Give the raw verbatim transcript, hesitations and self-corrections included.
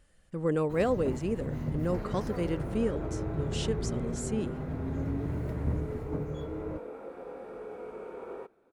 There were no railways either, and no cultivated fields, no ships on the sea.